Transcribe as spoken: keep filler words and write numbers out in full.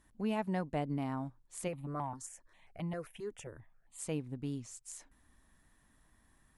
We have no bed now, save the moss, and no future, save the beasts.